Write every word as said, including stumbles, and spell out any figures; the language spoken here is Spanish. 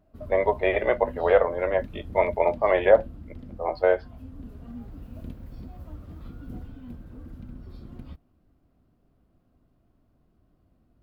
tengo que irme porque voy a reunirme aquí con, con un familiar. Entonces...